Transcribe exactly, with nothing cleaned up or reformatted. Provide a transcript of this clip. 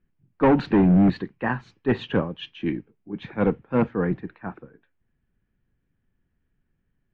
Goldstein used a gas discharge tube which had a perforated cathode.